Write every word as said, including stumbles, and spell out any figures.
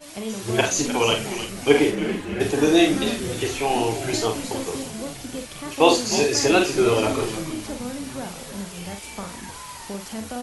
Merci pour la réponse. Ok, je vais te donner une, une question plus simple pour toi. Je pense que c'est là que tu devrais la coche.